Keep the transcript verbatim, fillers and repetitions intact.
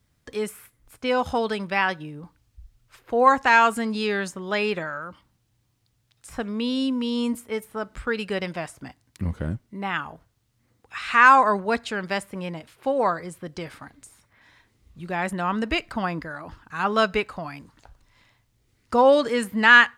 is still holding value four thousand years later, to me means it's a pretty good investment. Okay. Now, how or what you're investing in it for is the difference. You guys know I'm the Bitcoin girl. I love Bitcoin. Gold is not